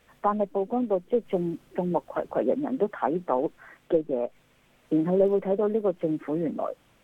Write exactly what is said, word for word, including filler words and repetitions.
但係曝光到即係眾眾目睽睽，人人都睇到嘅嘢，然後你會睇到呢個政府原來